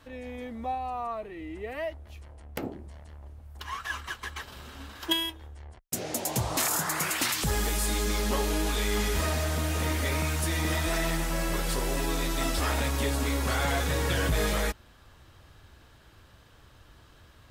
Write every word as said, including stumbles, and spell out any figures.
Mary, jedź!